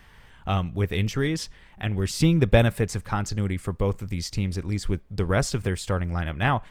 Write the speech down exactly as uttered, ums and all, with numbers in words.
um, with injuries. And we're seeing the benefits of continuity for both of these teams, at least with the rest of their starting lineup now.